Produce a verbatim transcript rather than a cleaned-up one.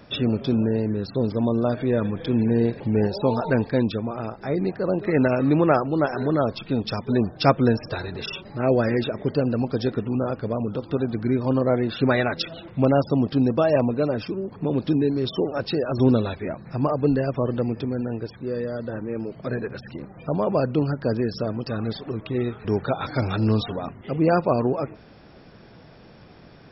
Shi mutum ne mai son zaman lafiya, mutum ne mai son haɗin kan jama'a. Ai ni karan kaina ni muna muna muna cikin chaplain chaplains tare da shi. Na waye shi a kutan da muka je Kaduna aka ba mu doctorate degree honorary, shi ma yana ciki. Kuma na san mutum ne baya magana shiru, kuma mutum ne mai son a ce a zauna lafiya. Amma abin da ya faru da mutumin nan gaskiya ya dame mu kwarai da gaske. Amma ba don haka zai sa mutane su ɗauke doka akan hannunsu ba. Abu ya faru